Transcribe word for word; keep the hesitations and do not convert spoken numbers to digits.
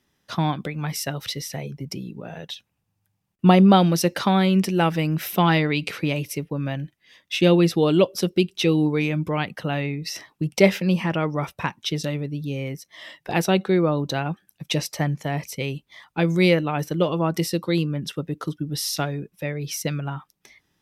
can't bring myself to say the D word. My mum was a kind, loving, fiery, creative woman. She always wore lots of big jewellery and bright clothes. We definitely had our rough patches over the years, but as I grew older, I've just turned thirty, I realised a lot of our disagreements were because we were so very similar.